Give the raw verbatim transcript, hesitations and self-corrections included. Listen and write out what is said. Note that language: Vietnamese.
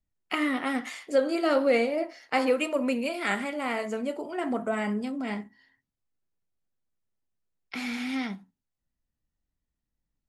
À, à, giống như là ở Huế, à, Hiếu đi một mình ấy hả? Hay là giống như cũng là một đoàn nhưng mà... À,